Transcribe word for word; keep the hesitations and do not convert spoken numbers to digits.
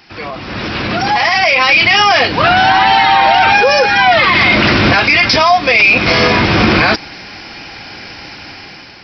Hey, how you doing? Woo! Woo! Now, if you'd have told me